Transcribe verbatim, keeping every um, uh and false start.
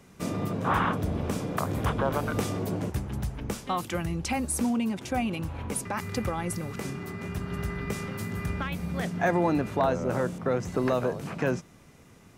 After an intense morning of training, it's back to Brize Norton. Side flip. Everyone that flies the Herc grows to love it because